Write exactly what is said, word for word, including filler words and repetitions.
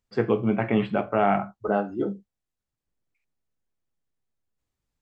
Você falou que não está querendo estudar para o Brasil.